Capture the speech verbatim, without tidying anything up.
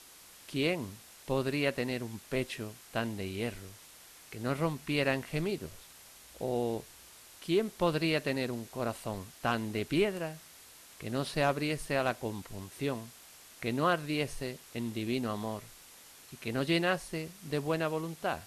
¿Quién podría tener un pecho tan de hierro que no rompiera en gemidos? ¿O quién podría tener un corazón tan de piedra que no se abriese a la compunción, que no ardiese en divino amor y que no llenase de buena voluntad?